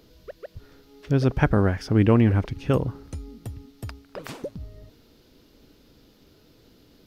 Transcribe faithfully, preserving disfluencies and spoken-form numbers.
There's a Pepper Rex that we don't even have to kill.